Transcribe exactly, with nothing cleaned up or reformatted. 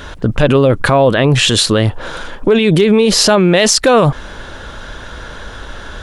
The peddler called anxiously. "Will you give me some mescal?"